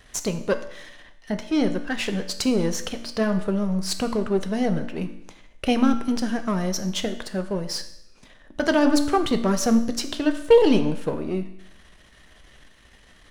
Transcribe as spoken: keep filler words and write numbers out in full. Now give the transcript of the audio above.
but and here the passionate tears, kept down for long, struggled with vehemently, came up into her eyes and choked her voice. But that I was prompted by some particular feeling for you.